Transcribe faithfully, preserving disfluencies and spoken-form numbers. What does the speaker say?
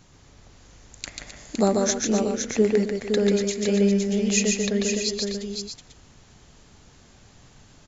Бабушки любят, то есть времени меньше, то есть.